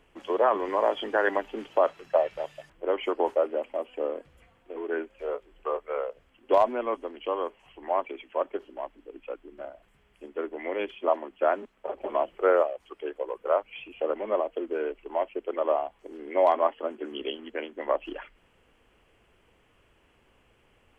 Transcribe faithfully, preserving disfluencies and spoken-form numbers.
cultural, un oraș în care mă simt foarte tare. Vreau și eu cu ocazia asta să le urez tuturor doamnelor, domnișoarelor frumoase și foarte frumoase de aici din, din Târgu Mureș, la mulți ani, toată noastră, a trupei Holograf, și să rămână la fel de frumoase până la noua noastră întâlnire, indiferent când va fi ea.